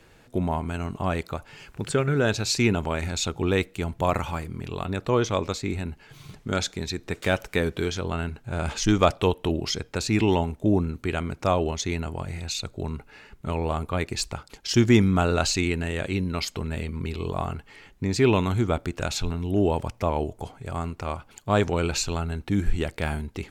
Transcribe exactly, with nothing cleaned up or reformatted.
kumaanmenon aika, mutta se on yleensä siinä vaiheessa, kun leikki on parhaimmillaan, ja toisaalta siihen myöskin sitten kätkeytyy sellainen äh, syvä totuus, että silloin kun pidämme tauon siinä vaiheessa, kun me ollaan kaikista syvimmällä siinä ja innostuneimmillaan, niin silloin on hyvä pitää sellainen luova tauko ja antaa aivoille sellainen tyhjäkäynti,